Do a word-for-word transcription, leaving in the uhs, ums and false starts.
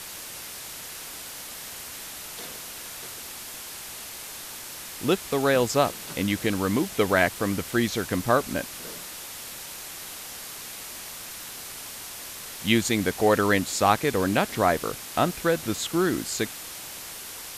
Lift the rails up, and you can remove the rack from the freezer compartment. Using the quarter-inch socket or nut driver, unthread the screws.